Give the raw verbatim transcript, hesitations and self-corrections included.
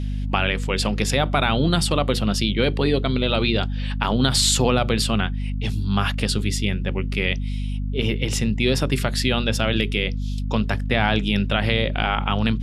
Vale el esfuerzo, aunque sea para una sola persona. Si yo he podido cambiarle la vida a una sola persona, es más que suficiente, porque el sentido de satisfacción de saber de que contacté a alguien, traje a, a una empresa